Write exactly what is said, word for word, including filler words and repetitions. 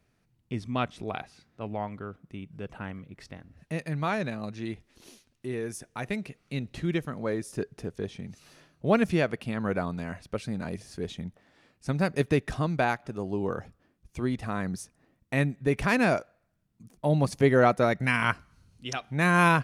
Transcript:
is much less the longer the, the time extends. And, and my analogy is, I think, in two different ways to, to fishing. One, if you have a camera down there, especially in ice fishing, sometimes if they come back to the lure three times and they kind of almost figure out, they're like, nah, yep. nah,